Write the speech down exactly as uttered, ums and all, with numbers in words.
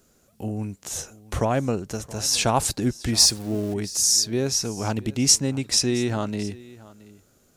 Und Primal, das, das schafft etwas, wo jetzt, wie so, habe ich bei Disney nicht gesehen, habe ich